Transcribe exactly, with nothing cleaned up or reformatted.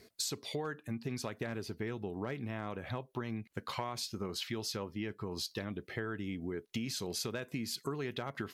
support and things like that is available right now to help bring the cost of those fuel cell vehicles down to parity with diesel so that these early adopter